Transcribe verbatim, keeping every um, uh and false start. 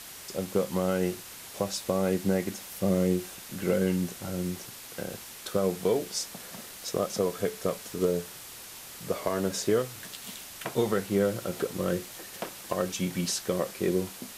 I've got my plus five, negative five, ground and uh, twelve volts. So that's all hooked up to the, the harness here. Over here I've got my R G B SCART cable,